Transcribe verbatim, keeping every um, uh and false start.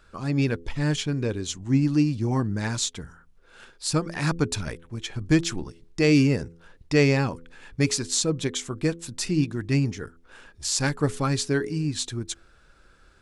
I mean a passion that is really your master. Some appetite which habitually, day in, day out, makes its subjects forget fatigue or danger, and sacrifice their ease to its